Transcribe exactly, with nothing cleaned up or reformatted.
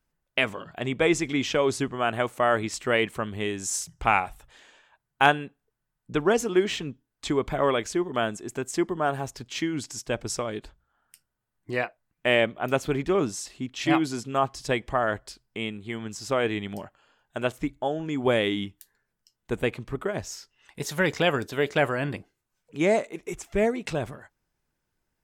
ever. And he basically shows Superman how far he strayed from his path. And the resolution to a power like Superman's is that Superman has to choose to step aside. Yeah. Um, and that's what he does. He chooses yeah. not to take part in human society anymore. And that's the only way that they can progress. It's very clever. It's a very clever ending. Yeah, it, it's very clever.